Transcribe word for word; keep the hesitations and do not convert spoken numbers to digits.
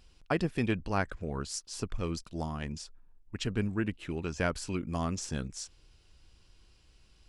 I defended Blackmore's supposed lines, which have been ridiculed as absolute nonsense.